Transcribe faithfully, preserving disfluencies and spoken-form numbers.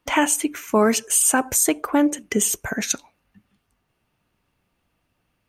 Fantastic Four's subsequent dispersal.